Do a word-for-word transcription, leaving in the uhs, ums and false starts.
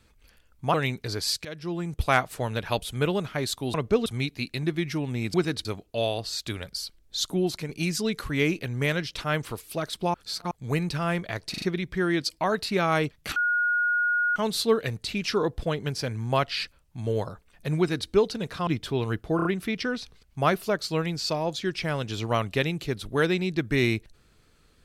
Monitoring is a scheduling platform that helps middle and high schools ability to meet the individual needs with its of all students. Schools can easily create and manage time for flex blocks, win time, activity periods, R T I, counselor and teacher appointments, and much more. And with its built-in accountability tool and reporting features, MyFlex Learning solves your challenges around getting kids where they need to be